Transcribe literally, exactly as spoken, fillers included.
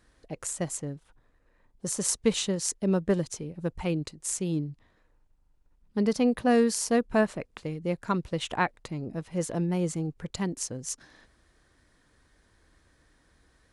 excessive, the suspicious immobility of a painted scene, and it enclosed so perfectly the accomplished acting of his amazing pretences.